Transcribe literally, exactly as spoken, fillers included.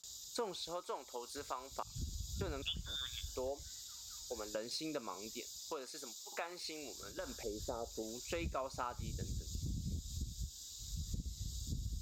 这种时候，这种投资方法就能够很多我们人心的盲点，或者是什么不甘心，我们认赔杀出、追高杀低等等。